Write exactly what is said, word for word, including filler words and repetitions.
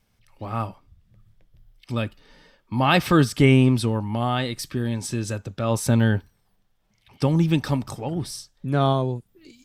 Wow. Like my first games or my experiences at the Bell Center don't even come close. No.